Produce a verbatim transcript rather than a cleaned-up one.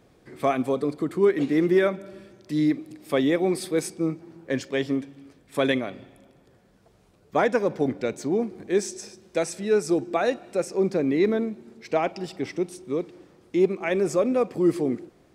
Verantwortungskultur, indem wir die Verjährungsfristen entsprechend verlängern. Weiterer Punkt dazu ist, dass wir, sobald das Unternehmen staatlich gestützt wird, eben eine Sonderprüfung